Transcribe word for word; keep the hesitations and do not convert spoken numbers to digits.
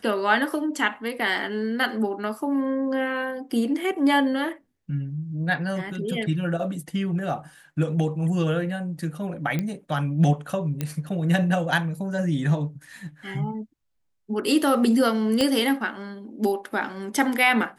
kiểu gói nó không chặt với cả nặn bột nó không à, kín hết nhân nữa. Ừ, nặng hơn À, thế cho là tí nó đỡ bị thiêu nữa à. Lượng bột nó vừa thôi nhá, chứ không lại bánh thì toàn bột không không có nhân đâu, ăn không ra gì đâu. à, một ít thôi, bình thường như thế là khoảng bột khoảng trăm gram à?